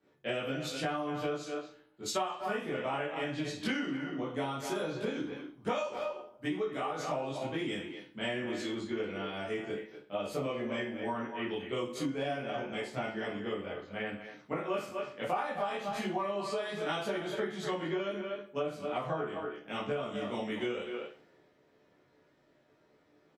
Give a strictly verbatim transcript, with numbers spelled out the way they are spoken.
Evans challenged us to stop thinking about it and just do what God says do. Go! Be what God has called us to be. And man, it was it was good. And I hate that uh, some of you maybe weren't able to go to that. And I hope next time you're able to go to that. Because man, when it, let's, if I invite you to one of those things and I tell you this preacher's going to be good, listen, I've heard it. And I'm telling you, it's going to be good.